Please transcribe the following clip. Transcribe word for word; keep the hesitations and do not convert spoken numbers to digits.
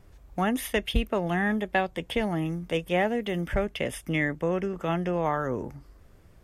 Once the people learned about the killing, they gathered in protest near Bodu Gondowaru.